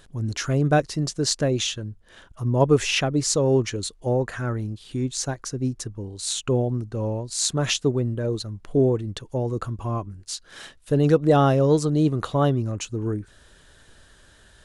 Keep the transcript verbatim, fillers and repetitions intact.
When the train backed into the station, a mob of shabby soldiers, all carrying huge sacks of eatables, stormed the doors, smashed the windows and poured into all the compartments, filling up the aisles and even climbing onto the roof.